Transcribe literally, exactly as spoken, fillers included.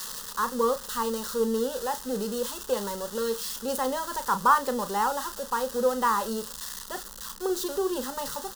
อาร์ตเวิร์กภายในคืนนี้และอยู่ดีๆให้เปลี่ยนใหม่หมดเลยดีไซเนอร์ก็จะกลับบ้านกันหมดแล้วแล้วถ้ากูไปกูโดนด่าอีกแล้วมึงคิดดูดิทำไมเขา